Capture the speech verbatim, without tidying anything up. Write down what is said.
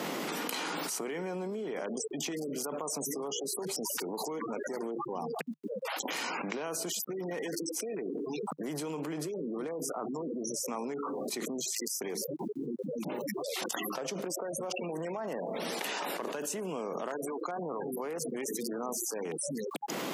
В современном мире обеспечение безопасности вашей собственности выходит на первый план. Для осуществления этих целей видеонаблюдение является одной из основных технических средств. Хочу представить вашему вниманию портативную радиокамеру вэ эс двести двенадцать а эс.